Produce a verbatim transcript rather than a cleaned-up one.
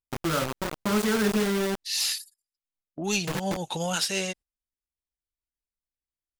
¿Cómo se llama ese? Uy, no, ¿cómo va a ser?